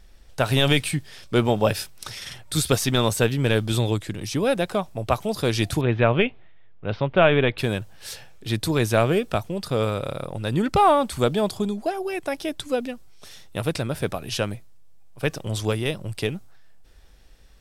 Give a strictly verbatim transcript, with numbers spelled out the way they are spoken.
T'as rien vécu. Mais bon, bref. Tout se passait bien dans sa vie, mais elle avait besoin de recul. Je dis ouais, d'accord. Bon, par contre, j'ai tout réservé. On a senti arriver la quenelle. J'ai tout réservé. Par contre, euh, on n'annule pas. Hein, tout va bien entre nous. Ouais, ouais, t'inquiète, tout va bien. Et en fait, la meuf, elle parlait jamais. En fait, on se voyait, on ken.